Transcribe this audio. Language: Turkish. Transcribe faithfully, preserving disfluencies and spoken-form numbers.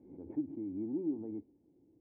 Türkiye yirmi yılda